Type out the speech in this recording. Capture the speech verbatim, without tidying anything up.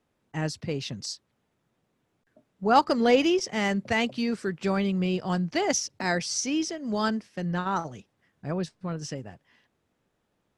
as patients. Welcome, ladies, and thank you for joining me on this, our season one finale. I always wanted to say that.